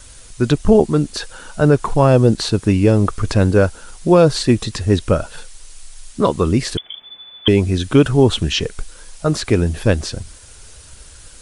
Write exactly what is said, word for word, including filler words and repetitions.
The deportment and acquirements of the young pretender were suited to his birth, not the least of being his good horsemanship and skill in fencing.